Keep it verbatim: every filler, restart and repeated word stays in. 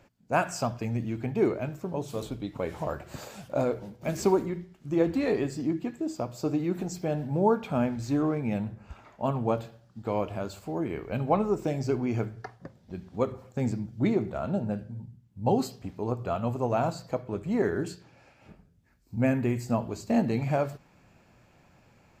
That's something that you can do, and for most of us would be quite hard. Uh, and so what you, the idea is that you give this up so that you can spend more time zeroing in on what God has for you. And one of the things that we have, what things that we have done, and that most people have done over the last couple of years, mandates notwithstanding, have